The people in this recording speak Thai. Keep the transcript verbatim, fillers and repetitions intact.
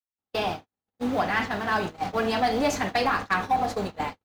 แกหัวหน้าฉันมะนาวอีกแล้ววันนี้มันเรียกฉันไปด่ากลางห้องประชุมอีกแล้ว